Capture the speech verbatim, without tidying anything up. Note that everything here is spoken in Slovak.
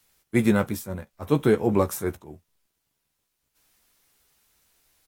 vidie napísané. A toto je oblak svedkov.